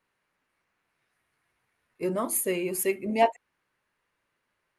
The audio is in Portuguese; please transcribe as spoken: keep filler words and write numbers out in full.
Eu não sei, eu sei que minha